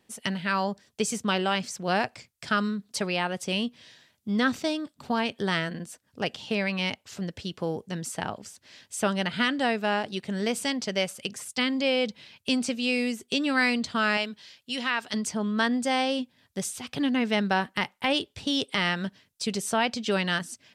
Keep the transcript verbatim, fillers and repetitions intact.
and how this is my life's work come to reality, nothing quite lands like hearing it from the people themselves. So I'm going to hand over. You can listen to this extended interviews in your own time. You have until Monday, the second of November at eight p.m. to decide to join us.